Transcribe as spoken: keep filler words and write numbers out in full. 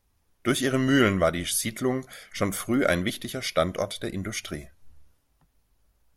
Durch ihre Mühlen war die Siedlung schon früh ein wichtiger Standort der Industrie.